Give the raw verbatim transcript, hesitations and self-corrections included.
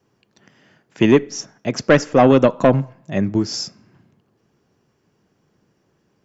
Phillips Xpressflower dot com and Boost